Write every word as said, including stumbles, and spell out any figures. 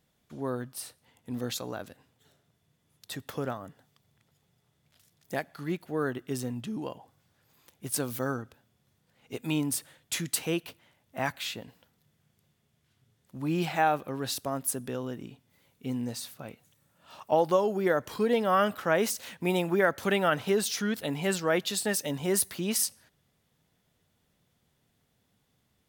words in verse eleven, to put on. That Greek word is enduo. It's a verb. It means to take action. We have a responsibility in this fight. Although we are putting on Christ, meaning we are putting on his truth and his righteousness and his peace,